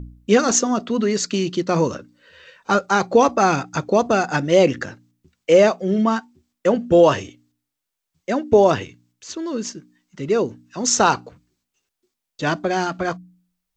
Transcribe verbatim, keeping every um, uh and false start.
em relação a tudo isso que está rolando. A, a, Copa, a Copa América é, uma, é um porre. É um porre. Isso não, isso, entendeu? É um saco. Já para